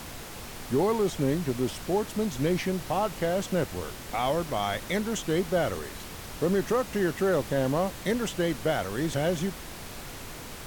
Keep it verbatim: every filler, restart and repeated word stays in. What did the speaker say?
You're listening to the Sportsman's Nation Podcast Network, powered by Interstate Batteries. From your truck to your trail camera, Interstate Batteries has you